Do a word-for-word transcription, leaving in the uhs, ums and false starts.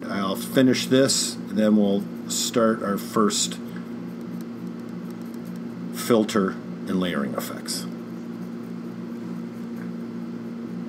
I'll finish this, and then we'll start our first filter and layering effects.